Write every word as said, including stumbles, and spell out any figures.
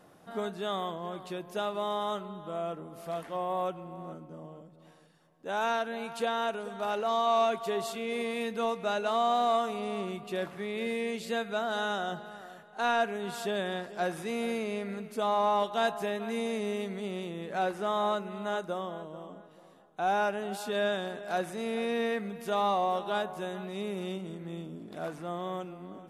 کجا که توان بر فغان نداشت. در کربلا کشید و بلایی که پیش و عرش عظیم طاقت نیمی از آن نداشت. عرش عظیم طاقت نیمی از آن